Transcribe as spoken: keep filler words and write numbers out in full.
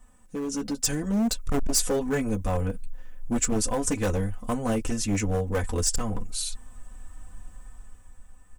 There was a determined, purposeful ring about it, which was altogether unlike his usual reckless tones.